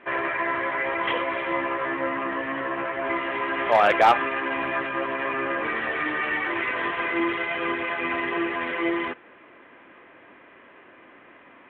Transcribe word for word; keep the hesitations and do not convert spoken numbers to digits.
Rồi cặp.